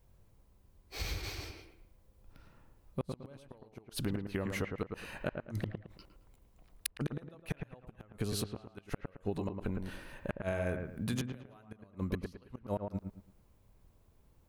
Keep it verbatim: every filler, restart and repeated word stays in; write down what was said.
Well, some basketball jokes to be made here, I'm sure, but uh, they ended up kind of helping him because of some they tried to hold him up and uh, did you land on them basically?